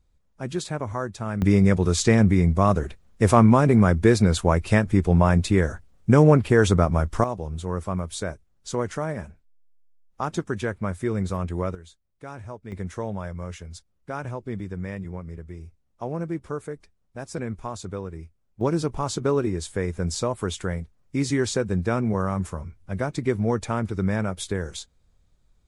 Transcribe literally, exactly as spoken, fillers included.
I just have a hard time being able to stand being bothered. If I'm minding my business, why can't people mind tier? No one cares about my problems or if I'm upset, so I try and ought to project my feelings onto others. God help me control my emotions. God help me be the man you want me to be. I want to be perfect. That's an impossibility. What is a possibility is faith and self-restraint. Easier said than done where I'm from. I got to give more time to the man upstairs.